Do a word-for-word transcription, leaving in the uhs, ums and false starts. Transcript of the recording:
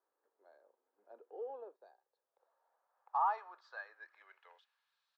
blackmail, and all of that. I would say that you endorse